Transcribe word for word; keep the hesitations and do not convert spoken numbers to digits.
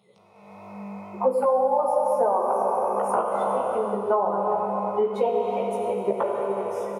The souls of cells, especially in the Lord, reject its independence.